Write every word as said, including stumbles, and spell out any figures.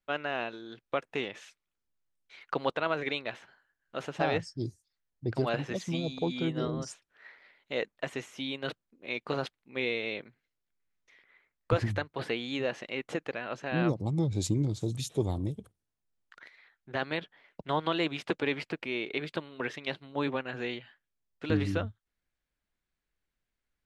van al partes como tramas gringas. O sea, Ah, ¿sabes? sí. De que Como de fantasma, poltergeist. asesinos, eh, asesinos, eh, cosas, eh, cosas que Ujú. están poseídas, etcétera. O Y sea, hablando de asesinos, ¿has visto Dahmer? Dahmer, no, no la he visto, pero he visto que he visto reseñas muy buenas de ella. ¿Tú la has Mm, visto?